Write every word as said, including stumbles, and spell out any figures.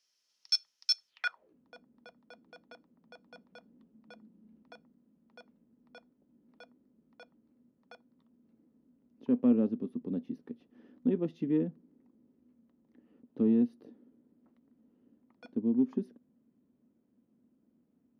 Trzeba parę razy po prostu ponaciskać. No i właściwie to jest, to byłoby wszystko.